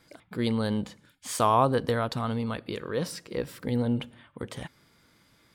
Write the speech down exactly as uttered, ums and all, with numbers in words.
Greenland saw that their autonomy might be at risk if Greenland were to